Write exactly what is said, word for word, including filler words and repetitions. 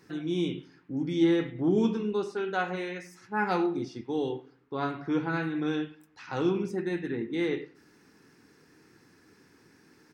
하나님이 우리의 모든 것을 다해 사랑하고 계시고 또한 그 하나님을 다음 세대들에게